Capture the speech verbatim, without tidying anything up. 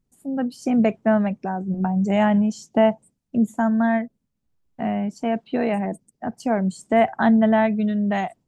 aslında bir şeyin beklememek lazım bence. Yani işte insanlar e, şey yapıyor ya hep atıyorum işte anneler gününde